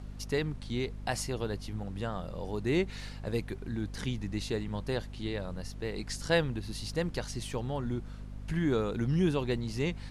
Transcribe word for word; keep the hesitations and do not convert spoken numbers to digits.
Système qui est assez relativement bien rodé, avec le tri des déchets alimentaires qui est un aspect extrême de ce système, car c'est sûrement le, plus, euh, le mieux organisé